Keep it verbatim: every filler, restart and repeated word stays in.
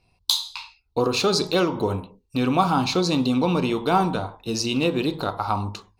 Orushozi Elgon ni rumwe aha nshozi ndaingwa omuri Uganda eziine ebirika aha mutwe.